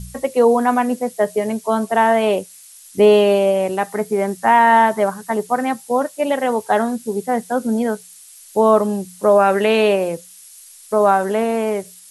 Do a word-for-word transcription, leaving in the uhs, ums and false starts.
Fíjate que hubo una manifestación en contra de, de la presidenta de Baja California porque le revocaron su visa de Estados Unidos por probable, probable